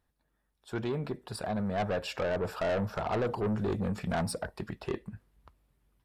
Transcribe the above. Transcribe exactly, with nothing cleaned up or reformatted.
Zudem gibt es eine Mehrwertsteuerbefreiung für alle grundlegenden Finanzaktivitäten.